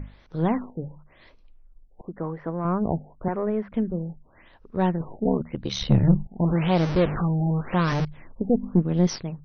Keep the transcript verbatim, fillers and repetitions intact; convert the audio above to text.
Bless you. He goes along as steadily as can be. Rather slow, to be sure, overhead a bit high on the side, as if we were listening.